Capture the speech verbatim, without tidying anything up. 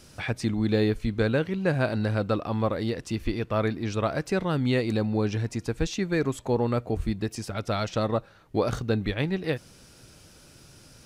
أوضحت الولاية في بلاغ لها أن هذا الأمر يأتي في إطار الإجراءات الرامية إلى مواجهة تفشي فيروس كورونا كوفيد تسعة عشر وأخذا بعين الاعتبار